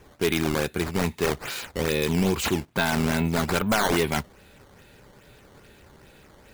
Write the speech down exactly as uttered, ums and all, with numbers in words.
per il presidente eh, Nursultan Nazarbayev.